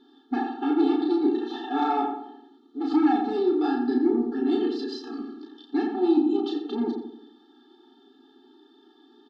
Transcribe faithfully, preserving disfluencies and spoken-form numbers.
I'll be happy to do this. Uh, before I tell you about the new canary system, let me introduce